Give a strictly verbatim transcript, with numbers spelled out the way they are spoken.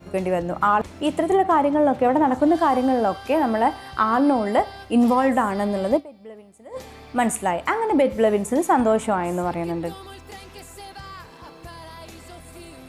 ണ്ടി വരുന്നു. ആൾ ഇത്തരത്തിലുള്ള കാര്യങ്ങളിലൊക്കെ അവിടെ നടക്കുന്ന കാര്യങ്ങളിലൊക്കെ നമ്മൾ ആളിനോളിൽ ഇൻവോൾവ് ആണെന്നുള്ളത് ബെറ്റ് ബ്ലെവിൻസിന് മനസ്സിലായി. അങ്ങനെ ബെറ്റ് ബ്ലെവിൻസിന് സന്തോഷമായെന്ന് പറയുന്നുണ്ട്.